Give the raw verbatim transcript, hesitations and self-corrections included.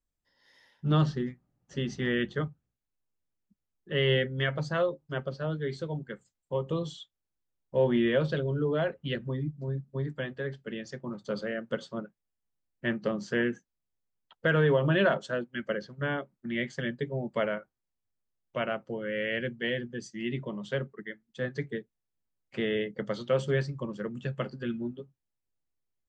No, sí, sí, sí, de hecho. Eh, me ha pasado, me ha pasado que he visto como que fotos o videos de algún lugar y es muy, muy, muy diferente la experiencia cuando estás allá en persona. Entonces, pero de igual manera, o sea, me parece una unidad excelente como para, para poder ver, decidir y conocer, porque hay mucha gente que, que, que pasa toda su vida sin conocer muchas partes del mundo